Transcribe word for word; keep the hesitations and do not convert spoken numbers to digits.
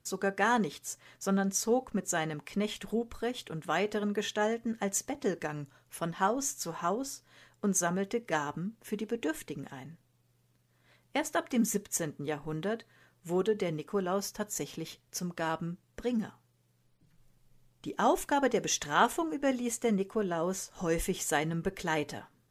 sogar gar nichts, sondern zog mit seinem Knecht Ruprecht und weiteren Gestalten als Bettelgang von Haus zu Haus und sammelte Gaben für die Bedürftigen ein. Erst ab dem siebzehnten Jahrhundert wurde der Nikolaus tatsächlich zum Gabenbringer. Die Aufgabe der Bestrafung überließ der Nikolaus häufig seinem Begleiter.